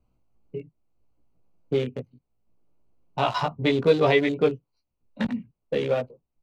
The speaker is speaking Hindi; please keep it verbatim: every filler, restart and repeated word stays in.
ठीक ठीक है। हाँ, हाँ, बिल्कुल भाई बिल्कुल। सही बात है।